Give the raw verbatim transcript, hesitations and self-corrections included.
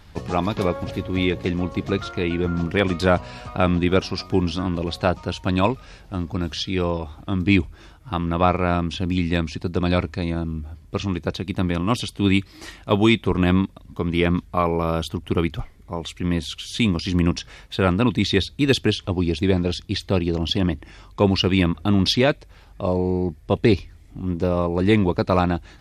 El programa que va constituir aquell múltiplex que hi vam realitzar en diversos punts de l'estat espanyol en connexió en viu amb Navarra, amb Sevilla, amb Ciutat de Mallorca i amb personalitats aquí també al nostre estudi. Avui tornem, com diem, a l'estructura habitual. Els primers cinc o sis minuts seran de notícies i després, avui és divendres, història de l'ensenyament. Com us havíem anunciat, el paper de la llengua catalana